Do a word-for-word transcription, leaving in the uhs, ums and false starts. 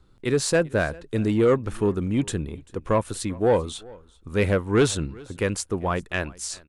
It is said that in the year before the mutiny, the prophecy was, "They have risen against the white ants."